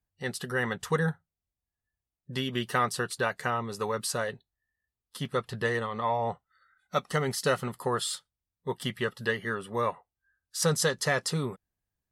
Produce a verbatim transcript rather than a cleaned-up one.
Instagram, and Twitter. d b concerts dot com is the website. Keep up to date on all upcoming stuff, and of course, we'll keep you up to date here as well. Sunset Tattoo.